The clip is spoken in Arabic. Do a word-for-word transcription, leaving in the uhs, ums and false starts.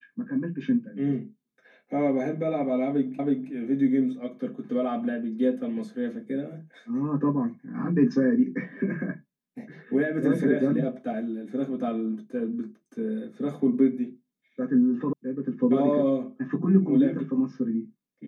ما كمّلتش أنت لسه. إمم. آه، باحب ألعب ألعاب الج ألعاب الج فيديو جيمز أكتر، كنت بالعب لعبة جاتا المصرية فاكرها؟ آه طبعًا، عندي انساها دي. ولعبة لعبة الفراخ اللي هي بتاع ال الفراخ بتاع ال بت بت الفراخ والبيض دي. بتاعة الفضا لعبة الفضاء دي كانت آه، في كل كمبيوتر ولعبة في مصر دي.